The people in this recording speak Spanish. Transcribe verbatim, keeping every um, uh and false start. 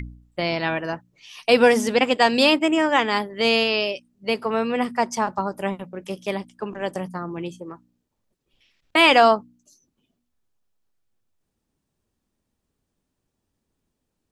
Sí, la verdad. Y por si supieras que también he tenido ganas de, de comerme unas cachapas otra vez, porque es que las que compré otras estaban buenísimas. Pero,